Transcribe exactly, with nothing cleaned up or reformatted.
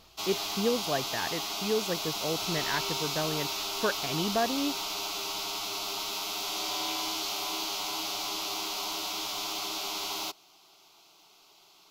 It feels like that. It feels like this ultimate act of rebellion for anybody.